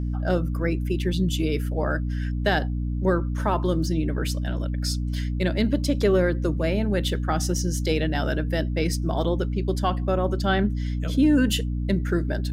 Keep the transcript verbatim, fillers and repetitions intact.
of great features in G A four that were problems in Universal Analytics. You know, in particular, the way in which it processes data now, that event-based model that people talk about all the time, yep. Huge improvement